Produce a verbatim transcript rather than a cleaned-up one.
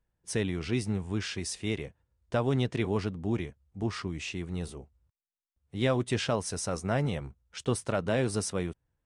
целью жизнь в высшей сфере, того не тревожит бури, бушующие внизу. Я утешался сознанием, что страдаю за свою